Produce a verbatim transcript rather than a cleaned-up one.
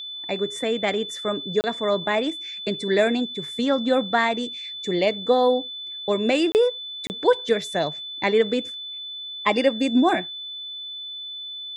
I would say that it's from Yoga for All Bodies, and to learning to feel your body, to let go, or maybe to push yourself a little bit, a little bit more.